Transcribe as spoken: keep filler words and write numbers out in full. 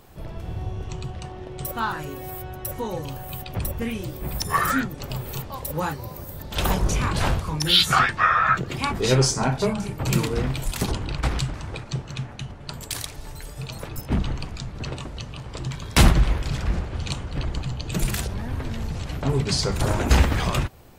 Five, four, three, two, one. Attack commencing. They have a sniper? No way. I would be surprised.